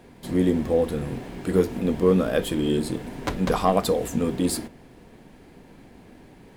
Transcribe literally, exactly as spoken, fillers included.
It's really important because the burner actually is in the heart of you know this